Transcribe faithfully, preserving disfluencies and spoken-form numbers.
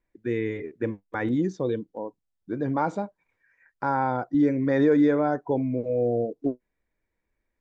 de, de maíz o de, o de masa, ah, y en medio lleva como